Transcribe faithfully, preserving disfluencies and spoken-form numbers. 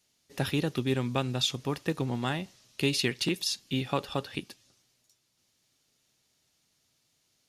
En esta gira tuvieron bandas soporte como Mae, Kaiser Chiefs y Hot Hot Heat.